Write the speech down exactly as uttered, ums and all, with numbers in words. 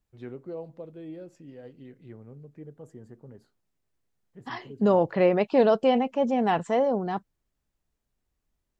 Yo lo he cuidado un par de días y, hay- y, y uno no tiene paciencia con eso. Es impresionante. No, créeme que uno tiene que llenarse de una